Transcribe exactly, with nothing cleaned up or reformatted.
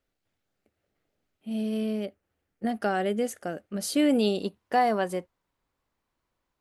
へえ、なんかあれですか、まあ、週にいっかいは絶